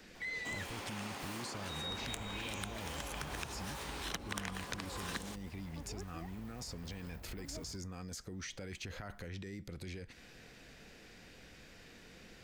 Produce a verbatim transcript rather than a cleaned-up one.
Efektivní plus a dalších miliardů akcí. Jsou některý více známý u nás. Samozřejmě Netflix asi zná dneska už tady v Čechách každej, protože